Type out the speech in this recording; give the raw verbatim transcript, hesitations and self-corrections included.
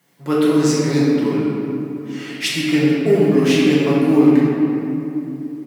pătrunzi gândul, știi când umblu și când mă culc,